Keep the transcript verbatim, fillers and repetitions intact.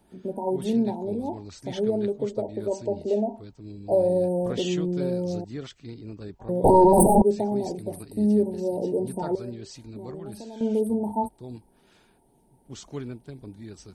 متعودين نعملها، فهي اللي تبدأ تظبط لنا просчеты, задержки, иногда и провалы. Психологически можно эти объяснить. Не так за нее сильно боролись, чтобы потом ускоренным темпом двигаться